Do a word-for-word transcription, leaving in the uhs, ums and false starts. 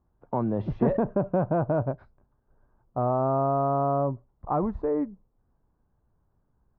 on this shit? uh, I would say